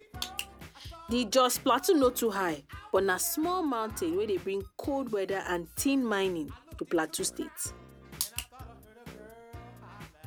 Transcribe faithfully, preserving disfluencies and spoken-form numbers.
The Jos Plateau no too high, but na small mountain where they bring cold weather and tin mining to Plateau State.